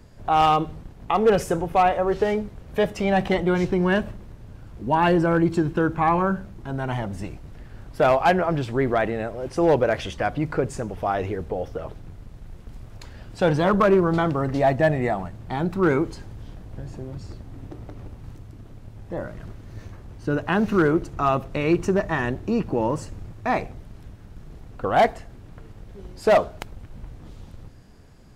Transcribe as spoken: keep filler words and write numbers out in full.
Um, I'm going to simplify everything. fifteen I can't do anything with. Y is already to the third power, and then I have z. So I'm, I'm just rewriting it. It's a little bit extra step. You could simplify it here both, though. So does everybody remember the identity element? Nth root. Can I see this? There I am. So the nth root of a to the n equals a. Correct? So